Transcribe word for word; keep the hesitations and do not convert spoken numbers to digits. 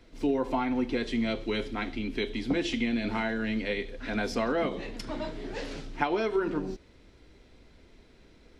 Thor finally catching up with nineteen fifties Michigan and hiring a, an S R O. However, in